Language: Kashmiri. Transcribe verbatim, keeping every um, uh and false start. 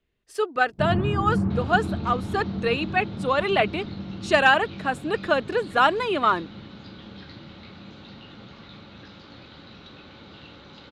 سُہ برطانوی اوس دۄہس اوسط ترٛیٚیہ پیٹھٕ ژورِ لٹہ شرارت کھسنہٕ خٲطرٕ زاننہٕ یوان۔